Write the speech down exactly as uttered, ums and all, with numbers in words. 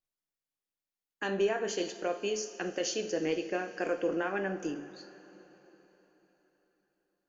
Envià vaixells propis amb teixits a Amèrica que retornaven amb tints.